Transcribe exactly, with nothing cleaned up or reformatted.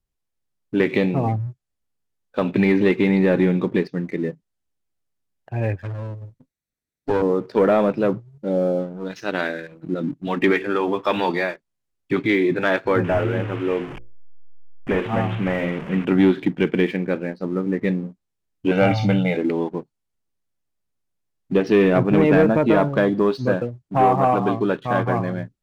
लेकिन हाँ। कंपनीज लेके ही नहीं जा रही उनको प्लेसमेंट के लिए। अरे हाँ। तो थोड़ा मतलब अ, वैसा रहा है, मतलब मोटिवेशन लोगों का कम हो गया है, क्योंकि इतना एफर्ट डाल रहे हैं सब लोग प्लेसमेंट्स हाँ। में, इंटरव्यूज की प्रिपरेशन कर रहे हैं सब लोग, लेकिन रिजल्ट्स मिल हाँ। नहीं रहे लोगों को। जैसे आपने इसमें एक बताया बार ना कि पता आपका है। एक दोस्त है बताओ। जो हाँ हाँ मतलब हाँ। बिल्कुल अच्छा हाँ है हाँ करने हाँ। में,